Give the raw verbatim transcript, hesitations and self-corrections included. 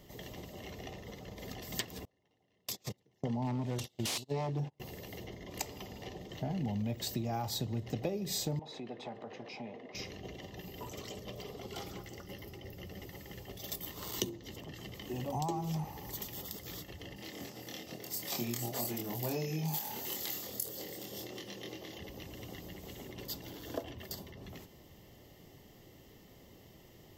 Thermometer to the lid. Okay, we'll mix the acid with the base and we'll see the temperature change. Lid on. Table out of your way.